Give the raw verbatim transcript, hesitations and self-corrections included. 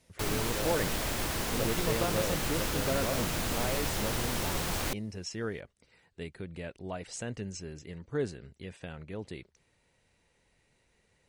for their reporting, which they allege into Syria. They could get life sentences in prison if found guilty.